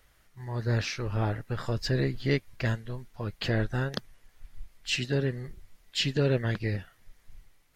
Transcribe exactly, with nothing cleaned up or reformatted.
مادرشوهر به خاطر یک گندم پاک کردن چی داره چی داره مگه؟